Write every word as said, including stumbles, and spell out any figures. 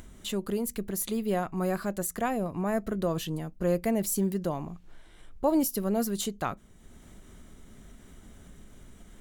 що українське прислів'я «Моя хата з краю» має продовження, про яке не всім відомо. Повністю воно звучить так.